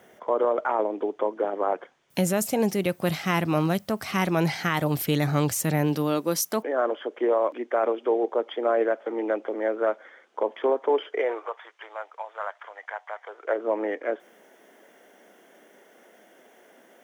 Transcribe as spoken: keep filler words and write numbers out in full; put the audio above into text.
karral állandó taggá vált. Ez azt jelenti, hogy akkor hárman vagytok, hárman háromféle hangszeren dolgoztok. János, aki a gitáros dolgokat csinál, illetve mindent, ami ezzel kapcsolatos. Én az a Cipri meg az elektronikát, tehát ez, ez ami... Ez